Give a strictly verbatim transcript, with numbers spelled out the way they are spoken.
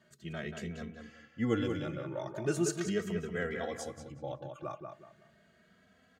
the United Kingdom, you were living under a rock. And this was clear from the very outset when he bought the club.